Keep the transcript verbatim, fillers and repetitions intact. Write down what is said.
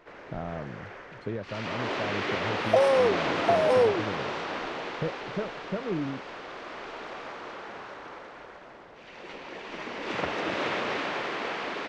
Um, so yes, I'm, I'm excited. So I hope you, oh, uh, oh. Tell, tell me.